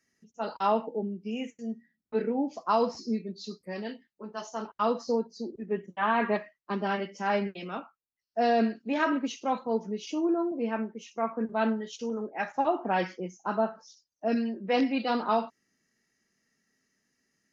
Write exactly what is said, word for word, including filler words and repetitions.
Fall auch, um diesen Beruf ausüben zu können und das dann auch so zu übertragen an deine Teilnehmer. Ähm, wir haben gesprochen über eine Schulung, wir haben gesprochen, wann eine Schulung erfolgreich ist, aber ähm, wenn wir dann auch